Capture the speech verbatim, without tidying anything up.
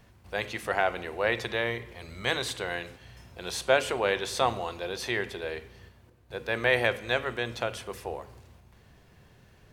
Thank you for having your way today and ministering in a special way to someone that is here today that they may have never been touched before.